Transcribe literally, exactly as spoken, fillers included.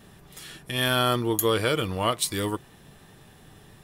And we'll go ahead and watch the over